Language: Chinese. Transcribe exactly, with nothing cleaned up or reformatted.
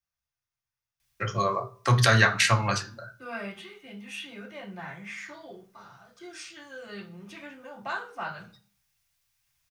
适合了，都比较养生了，现在。对，这一点就是有点难受吧，就是，嗯，这个是没有办法的。